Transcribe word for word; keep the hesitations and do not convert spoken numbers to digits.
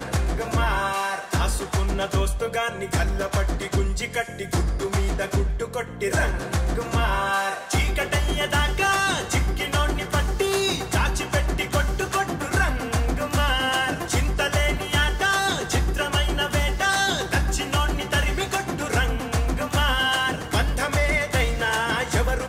కాసుకున్న దోస్తుగాన్ని కళ్ళ పట్టి గుంజి కట్టి గుట్టు మీద గుట్టు కొట్టి రంగుమార్ చీకటయ్యదాకా చిక్కినోన్ని పట్టి చాచి పెట్టి కొట్టు కొట్టు రంగుమార్ చింతలేని ఆట చిత్రమైన వేట దచ్చినోన్ని తరిమి కొట్టు రంగుమార్ బంధమేదైనా ఎవరు